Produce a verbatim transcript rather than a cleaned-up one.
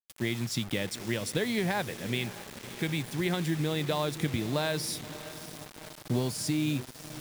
free agency gets real. So there you have it. I mean, could be three hundred million dollars, could be less. We'll see